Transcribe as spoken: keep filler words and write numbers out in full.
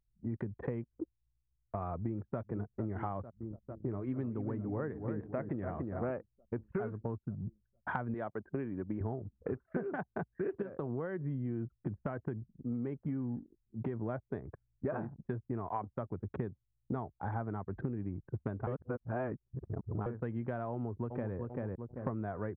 you could take uh, being stuck in in your house, you know, even the way you word it, being stuck in your house, right? It's true. As opposed to having the opportunity to be home. It's true. Just the words you use could start to make you give less thanks. Yeah. So just, you know, oh, I'm stuck with the kids. No, I have an opportunity to spend time with them. Hey, you know, it's like you gotta almost look almost at it, look at it look from that right